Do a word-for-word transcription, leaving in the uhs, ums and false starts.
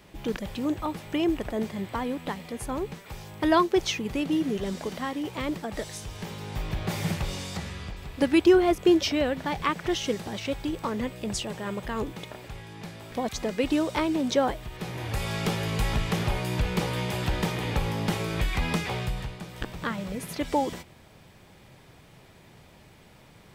to the tune of Prem Ratan Dhan Payo title song along with Sridevi, Neelam Kothari and others. The video has been shared by actress Shilpa Shetty on her Instagram account. Watch the video and enjoy. I N S Report.